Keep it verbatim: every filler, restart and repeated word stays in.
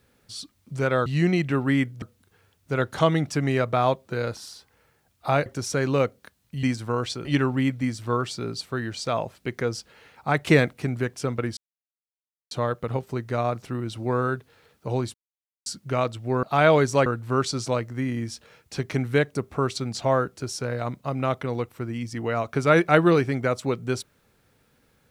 that are you need to read that are coming to me about this, I like to say, look, these verses, you to read these verses for yourself, because I can't convict somebody's heart, but hopefully God, through his word, the Holy Spirit, God's word. I always like verses like these to convict a person's heart to say, I'm I'm not going to look for the easy way out, because I, I really think that's what this